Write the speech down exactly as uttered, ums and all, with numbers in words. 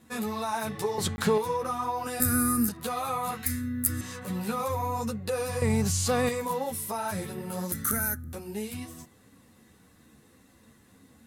Light pulls a coat on in the dark. Another day, the same old fight, another crack beneath